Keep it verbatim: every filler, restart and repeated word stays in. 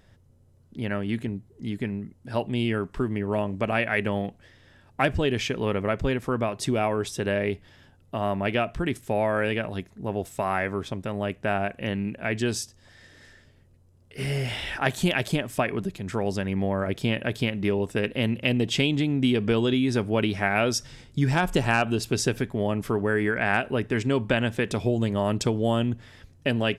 you know, you can you can help me or prove me wrong, but I, I don't. I played a shitload of it. I played it for about two hours today. Um, I got pretty far. I got like level five or something like that, and I just eh, I can't I can't fight with the controls anymore. I can't I can't deal with it. And and the changing the abilities of what he has, you have to have the specific one for where you're at. Like there's no benefit to holding on to one and like